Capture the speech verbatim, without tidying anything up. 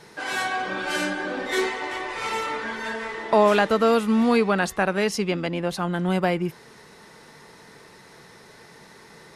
Hola a todos, muy buenas tardes y bienvenidos a una nueva edición